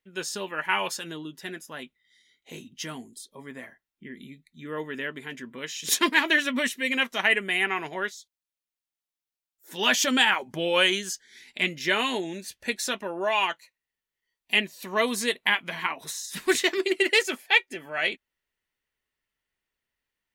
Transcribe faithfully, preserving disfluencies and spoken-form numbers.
the silver house, and the lieutenant's like, hey, Jones, over there. You're, you, you're over there behind your bush. Somehow there's a bush big enough to hide a man on a horse. Flush them out, boys. And Jones picks up a rock and throws it at the house. Which, I mean, it is effective, right?